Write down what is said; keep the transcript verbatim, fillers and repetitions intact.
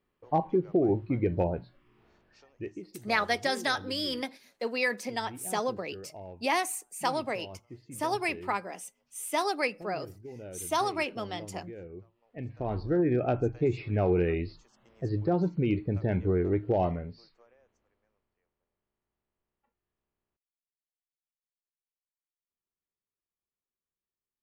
up to four gigabytes. Now, that does not mean that we are to not celebrate. Yes, celebrate. Celebrate progress. Celebrate growth. Celebrate momentum. And finds very little application nowadays, as it doesn't meet contemporary requirements.